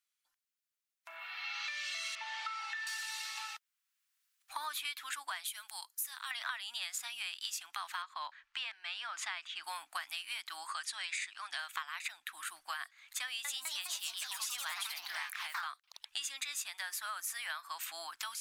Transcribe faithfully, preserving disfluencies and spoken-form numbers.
皇后区图书馆宣布，自二零二零年三月疫情爆发后，便没有再提供馆内阅读和作业使用的法拉盛图书馆，将于今天起重新完全对外开放。疫情之前的所有资源和服务都